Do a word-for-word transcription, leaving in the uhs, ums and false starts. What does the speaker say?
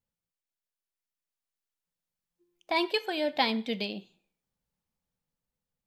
Thank you for your time today.